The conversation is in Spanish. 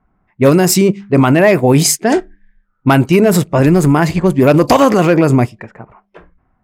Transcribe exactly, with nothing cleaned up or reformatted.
Y aún así, de manera egoísta, mantiene a sus padrinos mágicos violando todas las reglas mágicas, cabrón.